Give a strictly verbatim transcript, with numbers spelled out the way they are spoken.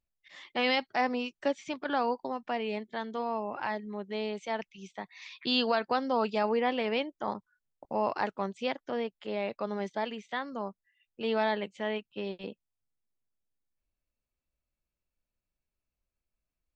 A mí, me- a mí casi siempre lo hago como para ir entrando al mood de ese artista. Y igual cuando ya voy a ir al evento o al concierto, de que cuando me estaba listando, le digo a la Alexa de que